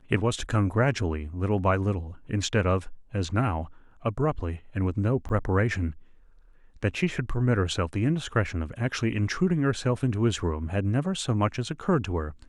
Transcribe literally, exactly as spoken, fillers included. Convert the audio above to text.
It was to come gradually, little by little, instead of, as now, abruptly and with no preparation. That she should permit herself the indiscretion of actually intruding herself into his room had never so much as occurred to her.